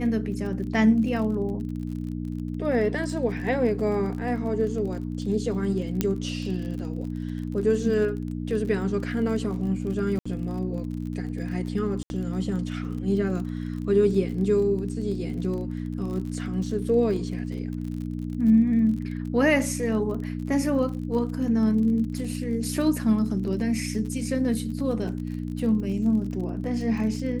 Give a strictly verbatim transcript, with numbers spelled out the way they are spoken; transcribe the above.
变得比较的单调咯。对，但是我还有一个爱好，就是我挺喜欢研究吃的。我我就是就是比方说看到小红书上有什么我感觉还挺好吃，然后想尝一下的，我就研究自己研究，然后尝试做一下这样。嗯，我也是我，但是我我可能就是收藏了很多，但实际真的去做的就没那么多。但是还是